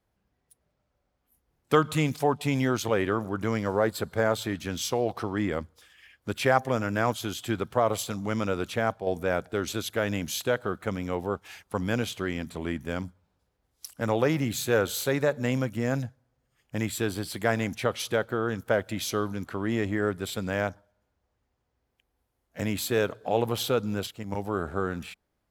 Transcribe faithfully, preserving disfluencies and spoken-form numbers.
thirteen, fourteen years later, we're doing a rites of passage in Seoul, Korea. The chaplain announces to the Protestant women of the chapel that there's this guy named Stecker coming over from ministry and to lead them. And a lady says, say that name again. And he says, it's a guy named Chuck Stecker. In fact, he served in Korea here, this and that. And he said, all of a sudden this came over her and she